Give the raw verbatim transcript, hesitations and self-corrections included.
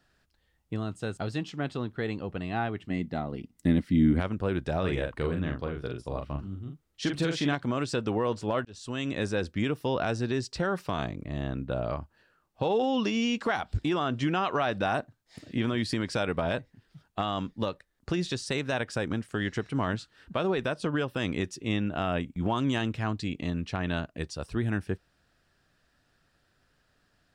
Elon says, I was instrumental in creating OpenAI, which made DALL-E. And if you haven't played with DALL-E yet, go, go in there and play with it. It's a lot of fun. Mm-hmm. Shibatoshi Nakamoto said the world's largest swing is as beautiful as it is terrifying. And uh, holy crap. Elon, do not ride that, even though you seem excited by it. Um, look, please just save that excitement for your trip to Mars. By the way, that's a real thing. It's in uh, Guangyang County in China. It's a three hundred fifty